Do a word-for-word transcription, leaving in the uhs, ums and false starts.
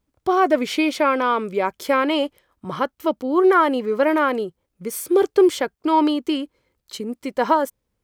उत्पादविशेषाणां व्याख्याने महत्त्वपूर्णानि विवरणानि विस्मर्तुं शक्नोमीति चिन्तितः अस्मि।